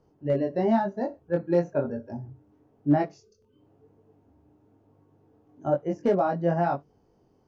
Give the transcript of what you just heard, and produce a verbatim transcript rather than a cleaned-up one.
ले लेते हैं, यहाँ से रिप्लेस कर देते हैं, नेक्स्ट। और इसके बाद जो है आप